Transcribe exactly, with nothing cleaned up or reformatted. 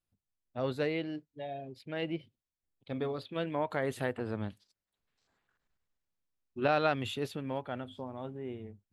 او زي ال- اسمها ايه دي، كان بيبقى اسمها المواقع ايه ساعتها زمان. لا لا، مش اسم المواقع نفسه، انا قصدي